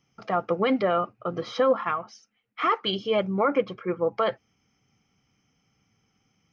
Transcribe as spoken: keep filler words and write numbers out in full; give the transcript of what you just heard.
looked out the window of the show house, happy he had mortgage approval, but